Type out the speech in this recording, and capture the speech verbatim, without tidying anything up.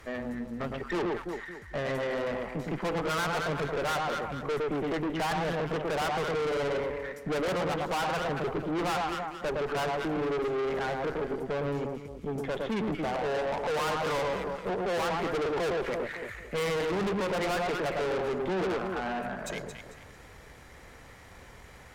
eh, non c'è più. Eh, il tifoso granata ha sempre sperato, in questi sedici anni ha sempre sperato che, di avere una squadra competitiva per giocarsi altre posizioni in classifica o, o, altro, o, o anche delle coppe. E l'unico ad arrivarci è stato Ventura. Eh, sì.